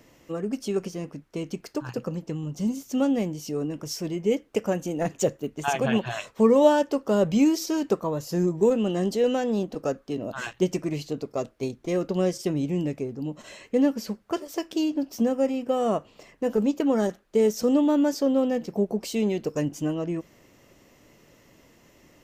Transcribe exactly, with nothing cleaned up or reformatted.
悪口言うわけじゃなくって、TikTok とはい。か見ても全然つまんないんですよ。なんかそれでって感じになっちゃってて、すはいごいもうはいはい。フォロワーとかビュー数とかはすごいもう何十万人とかっていうのがはい。出てくる人とかっていて、お友達でもいるんだけれども、いやなんかそっから先のつながりが、なんか見てもらって、そのままそのなんて広告収入とかにつながるよ